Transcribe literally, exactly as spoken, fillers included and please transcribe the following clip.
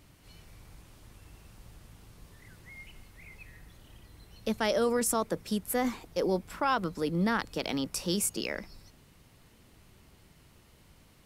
If I oversalt the pizza, it will probably not get any tastier.